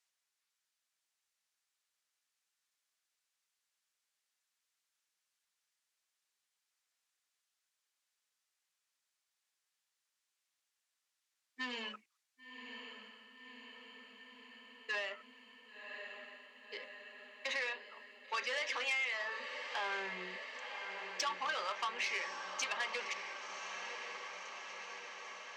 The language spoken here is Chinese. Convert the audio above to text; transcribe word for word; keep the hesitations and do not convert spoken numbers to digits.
嗯。对。是。就是我觉得成年人，嗯，交朋友的方式基本上就只